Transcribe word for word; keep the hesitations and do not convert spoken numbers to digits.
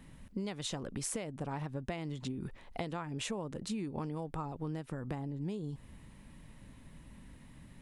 Never shall it be said that I have abandoned you, and I am sure that you, on your part, will never abandon me.